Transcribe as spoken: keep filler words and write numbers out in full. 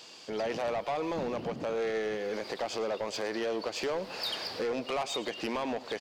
En la isla de La Palma, una apuesta de, en este caso de la Consejería de Educación, eh, un plazo que estimamos que